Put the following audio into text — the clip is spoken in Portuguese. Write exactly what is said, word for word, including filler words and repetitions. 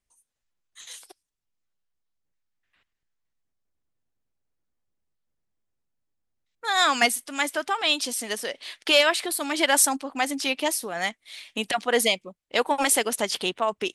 Não, mas, mas totalmente, assim, da sua... Porque eu acho que eu sou uma geração um pouco mais antiga que a sua, né? Então, por exemplo, eu comecei a gostar de K-pop